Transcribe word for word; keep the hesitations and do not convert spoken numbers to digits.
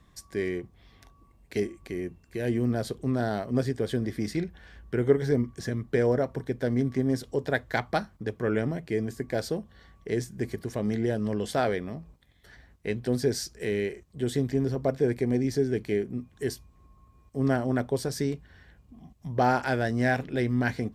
este, que, que, que hay una, una, una situación difícil, pero creo que se, se empeora porque también tienes otra capa de problema, que en este caso es de que tu familia no lo sabe, ¿no? Entonces, eh, yo sí entiendo esa parte de que me dices de que es una, una cosa así va a dañar la imagen